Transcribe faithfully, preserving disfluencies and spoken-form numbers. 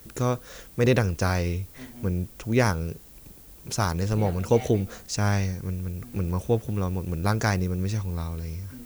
ก็ไม่ได้ดั่งใจเหมือนทุกอย่างสารในสมองมันควบคุมใช่มันมันเหมือนมาควบคุมเราหมดเหมือนร่างกายนี้มันไม่ใช่ของเราอะไรอย่างเงี้ย